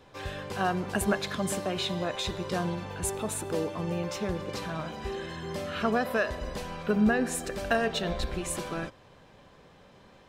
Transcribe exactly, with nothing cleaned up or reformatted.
Um, as much conservation work should be done as possible on the interior of the tower. However, the most urgent piece of work